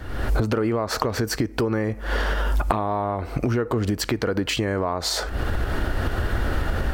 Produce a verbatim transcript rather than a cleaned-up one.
Zdraví vás klasicky Tony a už jako vždycky tradičně vás